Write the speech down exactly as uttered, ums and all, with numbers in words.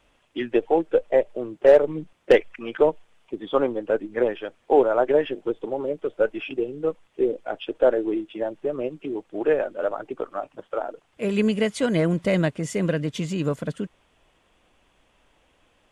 Il default è un termine tecnico che si sono inventati in Grecia. Ora la Grecia in questo momento sta decidendo se accettare quei finanziamenti oppure andare avanti per un'altra strada. E l'immigrazione è un tema che sembra decisivo fra tutti.